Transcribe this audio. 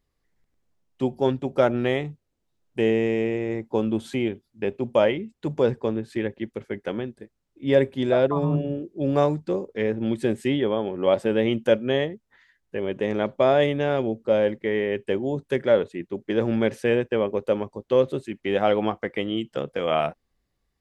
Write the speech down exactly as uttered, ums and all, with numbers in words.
Tú con tu carnet de conducir de tu país, tú puedes conducir aquí perfectamente. Y alquilar un, un auto es muy sencillo, vamos, lo haces desde internet, te metes en la página, buscas el que te guste. Claro, si tú pides un Mercedes te va a costar más costoso, si pides algo más pequeñito te va,